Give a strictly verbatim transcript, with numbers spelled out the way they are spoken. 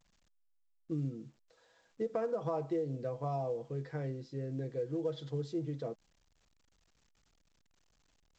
嗯，一般的话，电影的话，我会看一些那个，如果是从兴趣角